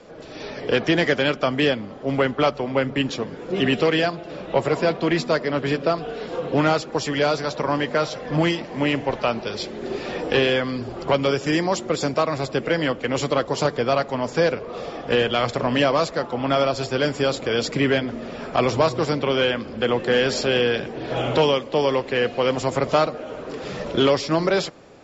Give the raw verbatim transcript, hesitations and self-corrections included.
Eh, tiene que tener también un buen plato, un buen pincho. Y Vitoria ofrece al turista que nos visita unas posibilidades gastronómicas muy, muy importantes. Eh, cuando decidimos presentarnos a este premio, que no es otra cosa que dar a conocer eh, la gastronomía vasca como una de las excelencias que describen a los vascos dentro de, de lo que es eh, todo, todo lo que podemos ofertar, los nombres